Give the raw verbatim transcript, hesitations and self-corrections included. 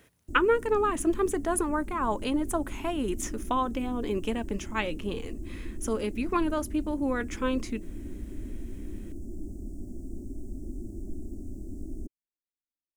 I'm not going to lie, sometimes it doesn't work out, and it's okay to fall down and get up and try again. So if you're one of those people who are trying to